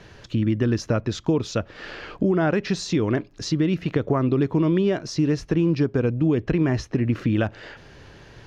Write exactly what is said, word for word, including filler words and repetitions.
dell'estate scorsa. Una recessione si verifica quando l'economia si restringe per due trimestri di fila.